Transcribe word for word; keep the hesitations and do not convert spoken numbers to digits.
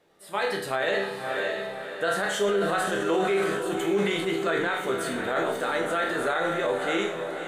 Zweite Teil, das hat schon was mit Logik zu tun, die ich nicht gleich nachvollziehen kann. Auf der einen Seite sagen wir, okay,